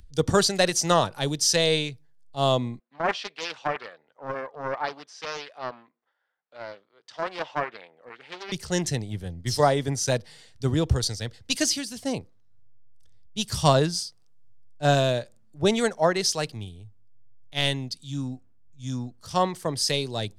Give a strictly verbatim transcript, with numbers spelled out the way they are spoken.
the person that it's not. I would say um, Marcia Gay Harden, or or I would say um, uh, Tonya Harding, or Hillary Clinton even, before I even said the real person's name. Because here's the thing. Because uh, when you're an artist like me, and you you come from, say, like